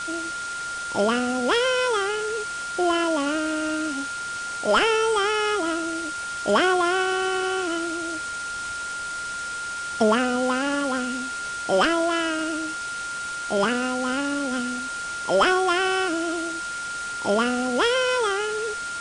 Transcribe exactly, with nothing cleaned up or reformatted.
La la la, la la, la la la, la la, la la la, la la, la la la, la la, la la la.